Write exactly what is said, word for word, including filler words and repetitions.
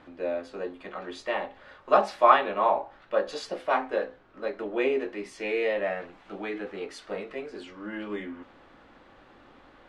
and, uh, so that you can understand. Well, that's fine and all, but just the fact that, like, the way that they say it and the way that they explain things is really